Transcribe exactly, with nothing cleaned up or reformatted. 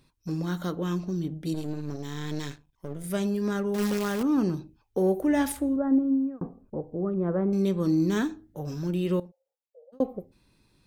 mu mwaka gwa nkumi bbiri mu munaana oluvannyuma lw'omuwala ono okulafuubana ennyo okuwonya banne bonna omuliro.